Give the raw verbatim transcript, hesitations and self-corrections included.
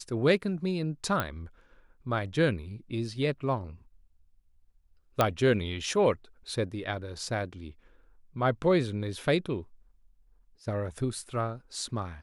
awakened me in time. My journey is yet long." "Thy journey is short," said the adder sadly. "My poison is fatal." Zarathustra smiled.